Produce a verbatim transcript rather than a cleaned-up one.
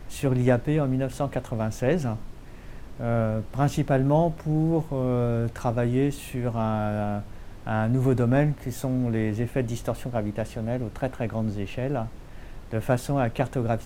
sur l'I A P en mille neuf cent quatre-vingt-seize, euh, principalement pour euh, travailler sur un, un nouveau domaine qui sont les effets de distorsion gravitationnelle aux très très grandes échelles, de façon à cartographier